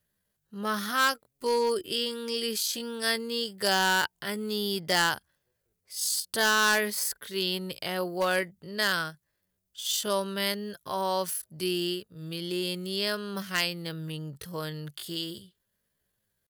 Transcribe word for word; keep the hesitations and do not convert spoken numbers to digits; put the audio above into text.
ꯃꯍꯥꯛꯄꯨ ꯏꯪ ꯂꯤꯁꯤꯡ ꯑꯅꯤꯒ ꯑꯅꯤꯗ star screen ꯑꯦꯋꯥꯔꯗꯅ showman of the millennium ꯍꯥꯏꯅ ꯃꯤꯡꯊꯣꯟꯈꯤ꯫